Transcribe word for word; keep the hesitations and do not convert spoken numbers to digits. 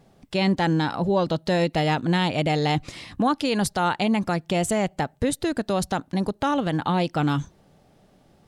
kentän huoltotöitä ja näin edelleen. Mua kiinnostaa ennen kaikkea se, että pystyykö tuosta niin kuin talven aikana